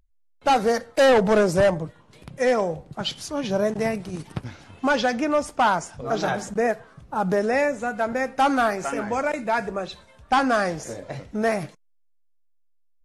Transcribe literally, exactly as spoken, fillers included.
Está a ver? Eu, por exemplo, eu, as pessoas rendem aqui. Mas aqui não se passa. Está a perceber? A beleza também está nice. Tá embora nice. A idade, mas está nice. É. Né?